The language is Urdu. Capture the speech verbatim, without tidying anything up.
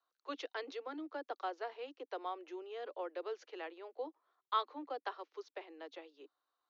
کچھ انجمنوں کا تقاضا ہے کہ تمام جونیئر اور ڈبلز کھلاڑیوں کو آنکھوں کا تحفظ پہننا چاہیے۔